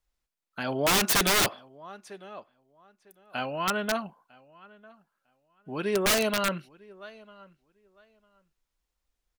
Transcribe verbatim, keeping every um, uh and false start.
I want to know. I want to know. I want to know. I want to know. I want to know. What are you laying on? What are you laying on? What are you laying on?